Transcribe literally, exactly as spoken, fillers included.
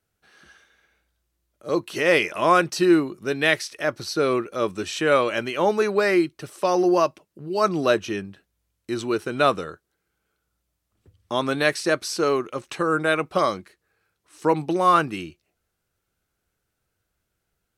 Okay, on to the next episode of the show, and the only way to follow up one legend is with another. On the next episode of Turned Out a Punk, from Blondie.